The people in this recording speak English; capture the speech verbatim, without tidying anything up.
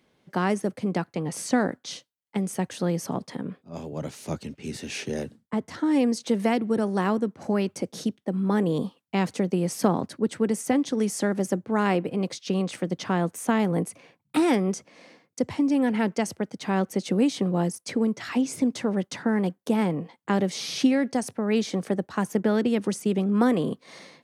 guise of conducting a search and sexually assault him. Oh, what a fucking piece of shit. At times, Javed would allow the boy to keep the money after the assault, which would essentially serve as a bribe in exchange for the child's silence and, depending on how desperate the child's situation was, to entice him to return again out of sheer desperation for the possibility of receiving money